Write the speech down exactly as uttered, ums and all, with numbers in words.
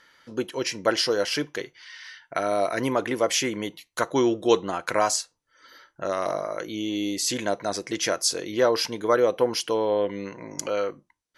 быть очень большой ошибкой. Они могли вообще иметь какой угодно окрас и сильно от нас отличаться. Я уж не говорю о том, что